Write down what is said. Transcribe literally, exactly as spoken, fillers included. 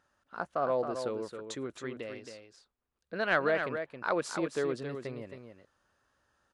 I thought all this over for two or three days, and then I reckoned I would see if there was anything in it.